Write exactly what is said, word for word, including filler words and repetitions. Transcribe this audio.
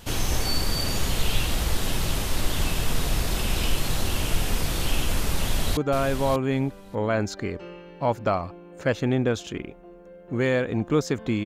To the evolving landscape of the fashion industry, where inclusivity